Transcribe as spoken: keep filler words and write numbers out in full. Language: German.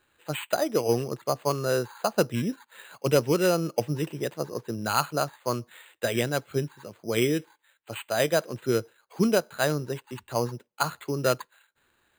Versteigerung, und zwar von, äh, Sotheby's. Und da wurde dann offensichtlich etwas aus dem Nachlass von Diana, Princess of Wales, versteigert und für hundertdreiundsechzigtausendachthundert